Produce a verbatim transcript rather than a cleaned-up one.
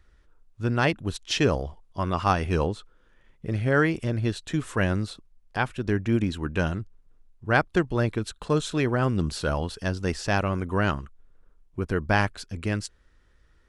The night was chill on the high hills, and Harry and his two friends, after their duties were done, wrapped their blankets closely around themselves as they sat on the ground, with their backs against